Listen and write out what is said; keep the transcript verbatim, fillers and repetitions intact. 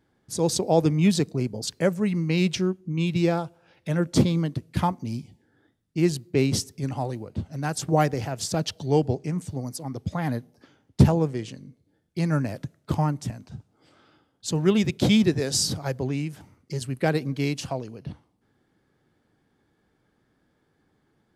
It's also all the music labels. Every major media entertainment company is based in Hollywood. And that's why they have such global influence on the planet, television, internet, content. So really the key to this, I believe, is we've got to engage Hollywood.